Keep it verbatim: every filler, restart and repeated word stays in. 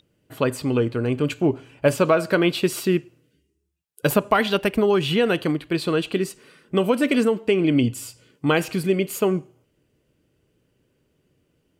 Flight Simulator, né? Então, tipo, essa basicamente esse... essa parte da tecnologia, né, que é muito impressionante, que eles... Não vou dizer que eles não têm limites, mas que os limites são